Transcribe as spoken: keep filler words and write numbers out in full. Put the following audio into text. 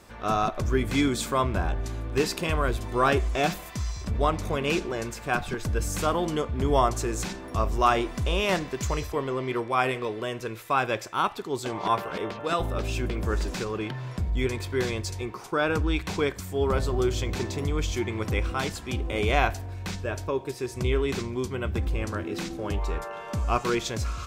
uh, reviews from that. This camera's bright f one point eight lens captures the subtle nu nuances of light, and the twenty-four millimeter wide-angle lens and five X optical zoom offer a wealth of shooting versatility. You can experience incredibly quick, full-resolution, continuous shooting with a high-speed A F that focuses nearly the movement of the camera is pointed. Operation is